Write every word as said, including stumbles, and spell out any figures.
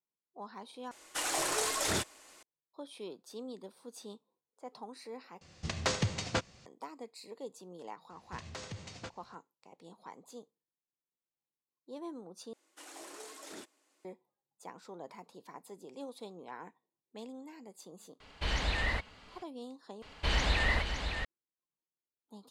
我还需要。或许吉米的父亲在同时还很大的纸给吉米来画画（括号改变环境），因为母亲讲述了他体罚自己六岁女儿梅琳娜的情形。他的原因很有。那天